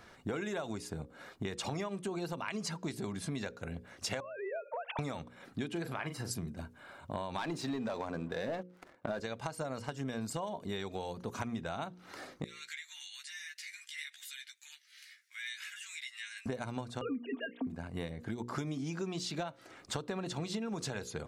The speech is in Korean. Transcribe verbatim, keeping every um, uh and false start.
열리라고 있어요. 예, 정영 쪽에서 많이 찾고 있어요. 우리 수미 작가를. 재 정영 이쪽에서 많이 찾습니다. 어, 많이 질린다고 하는데 아, 제가 파스 하나 사주면서 예, 요거 또 갑니다. 예, 그리고 어제 퇴근길에 목소리 듣고 왜 하루 종일 있냐 하는데 아, 뭐 저 예, 그리고 금이 이금희 씨가 저 때문에 정신을 못 차렸어요.